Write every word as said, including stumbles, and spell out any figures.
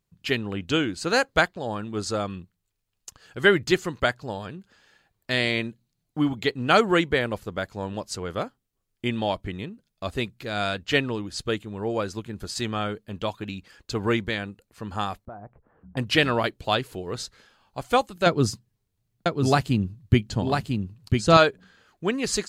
generally do. So that backline was um, a very different backline, and we would get no rebound off the backline whatsoever, in my opinion. I think, uh, generally speaking, we're always looking for Simo and Doherty to rebound from half back and generate play for us. I felt that that was that was lacking big time. Lacking big so, time. So when you're six